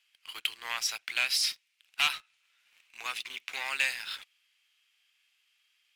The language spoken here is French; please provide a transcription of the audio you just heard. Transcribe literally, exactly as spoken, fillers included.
Retournant à sa place. Ah, moi, mis point en l'air.